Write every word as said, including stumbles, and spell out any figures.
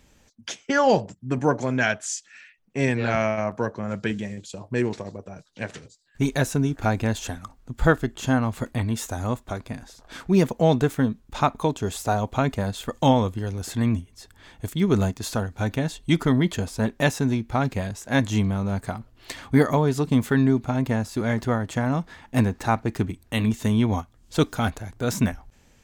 killed the Brooklyn Nets in yeah. uh, Brooklyn, a big game. So maybe we'll talk about that after this. The S and D Podcast Channel, the perfect channel for any style of podcast. We have all different pop culture style podcasts for all of your listening needs. If you would like to start a podcast, you can reach us at s and d podcast at gmail dot com. We are always looking for new podcasts to add to our channel, and the topic could be anything you want. So contact us now.